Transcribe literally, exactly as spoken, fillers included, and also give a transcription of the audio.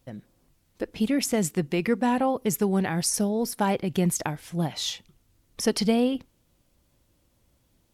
them. But Peter says the bigger battle is the one our souls fight against our flesh. So today,